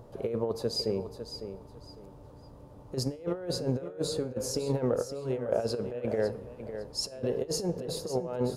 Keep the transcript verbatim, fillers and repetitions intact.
able to see. His neighbors and those who had seen him earlier as a beggar said, "Isn't this the one